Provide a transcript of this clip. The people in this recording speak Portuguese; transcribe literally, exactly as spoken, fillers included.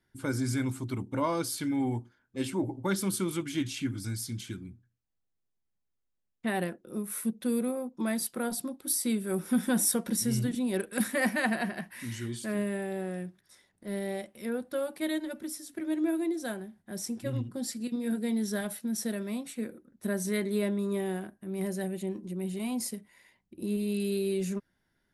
fazer isso aí no futuro próximo? É, tipo, quais são os seus objetivos nesse sentido? Cara, o futuro mais próximo possível. Só preciso do Uhum. dinheiro. Justo. É, é, eu tô querendo, eu preciso primeiro me organizar, né? Assim que eu Uhum. conseguir me organizar financeiramente, trazer ali a minha, a minha reserva de, de emergência e